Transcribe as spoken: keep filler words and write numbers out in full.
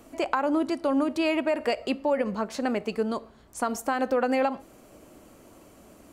അറുന്നൂറ്റി തൊണ്ണൂറ്റിയേഴ് പേർക്ക് ഇപ്പോഴും ഭക്ഷണം എത്തിക്കുന്നു. സംസ്ഥാനത്തുടനീളം